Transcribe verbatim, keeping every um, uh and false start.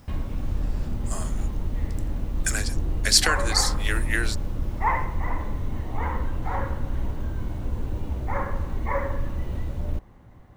Um, and I, I started this year, years...